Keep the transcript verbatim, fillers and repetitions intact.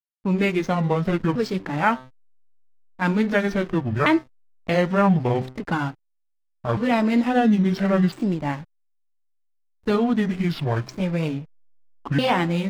문맥에서 한번 살펴보실까요? 앞문장을 살펴보면 Abraham loved God. 아브라함은 하나님을 사랑했습니다. So did his wife Sarai. 그의 아내